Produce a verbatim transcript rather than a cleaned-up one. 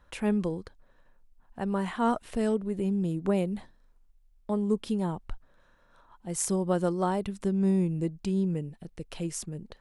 trembled, and my heart failed within me when, on looking up, I saw by the light of the moon the demon at the casement.